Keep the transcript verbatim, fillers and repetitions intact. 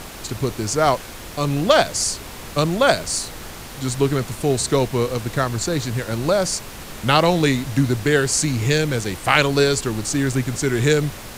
to put this out unless, unless, just looking at the full scope of, of the conversation here, unless not only do the Bears see him as a finalist or would seriously consider him